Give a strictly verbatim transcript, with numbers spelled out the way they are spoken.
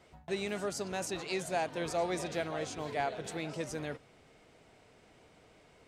The universal message is that there's always a generational gap between kids and their